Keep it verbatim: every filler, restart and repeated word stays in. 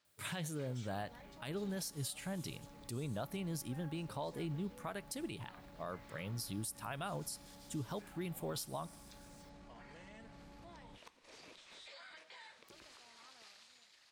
Rather than that, idleness is trending. Doing nothing is even being called a new productivity hack. Our brains use timeouts to help reinforce long-